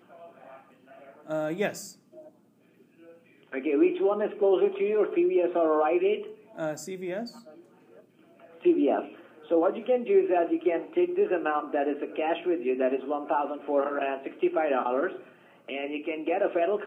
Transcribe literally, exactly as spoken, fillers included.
Uh, yes. Okay, which one is closer to you, C V S or Rite Aid? Uh, C V S. C V S. So what you can do is that you can take this amount that is a cash with you, that is one thousand four hundred sixty-five dollars, and you can get a federal